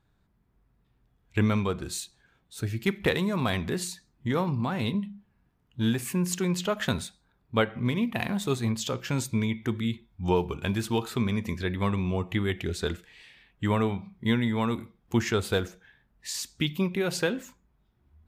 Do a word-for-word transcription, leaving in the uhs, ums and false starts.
Remember this. So if you keep telling your mind this, your mind listens to instructions. But many times those instructions need to be verbal, and this works for many things, right? You want to motivate yourself. You want to, you know, you want to push yourself. Speaking to yourself